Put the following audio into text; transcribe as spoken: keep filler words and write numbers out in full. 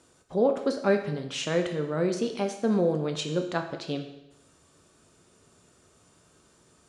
Port was open and showed her rosy as the morn when she looked up at him.